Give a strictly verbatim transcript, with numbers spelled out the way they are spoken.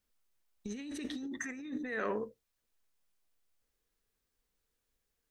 Gente, que incrível!